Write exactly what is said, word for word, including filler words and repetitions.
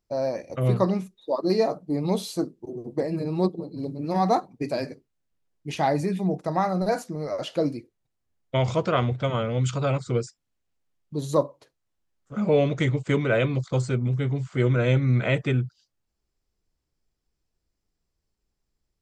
آه، في اه. قانون في السعوديه بينص بان المدمن اللي من النوع ده بيتعدم. مش عايزين في مجتمعنا ناس من الاشكال دي. هو خطر على المجتمع، يعني هو مش خطر على نفسه بس. بالظبط. هو ممكن يكون في يوم من الايام مغتصب، ممكن يكون في يوم من الايام قاتل.